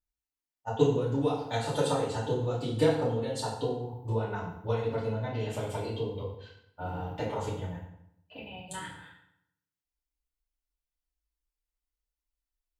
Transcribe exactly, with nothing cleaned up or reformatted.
satu dua dua, eh satu sorry satu dua tiga kemudian satu dua enam boleh dipertimbangkan di level-level itu untuk, eee, take profit-nya, Mbak. Oke, nah